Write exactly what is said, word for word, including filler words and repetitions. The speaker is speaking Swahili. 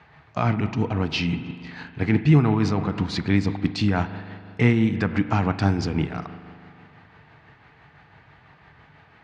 r dot org. Lakini pia unaweza ukatusikiliza kupitia A W R Tanzania.